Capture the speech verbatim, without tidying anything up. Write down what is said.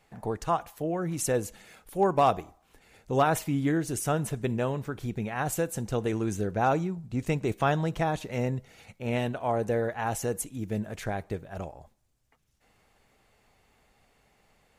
Gortat four, he says, for Bobby, the last few years, the Suns have been known for keeping assets until they lose their value. Do you think they finally cash in, and are their assets even attractive at all?